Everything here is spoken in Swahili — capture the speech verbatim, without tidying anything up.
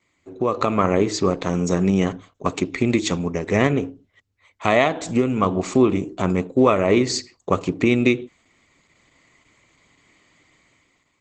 kuwa kama rais wa Tanzania kwa kipindi cha muda gani? Hayati John Magufuli amekuwa rais kwa kipindi